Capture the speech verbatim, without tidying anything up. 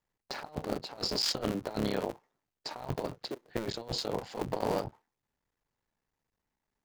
Talbot has a son, Daniel Talbot, who is also a footballer.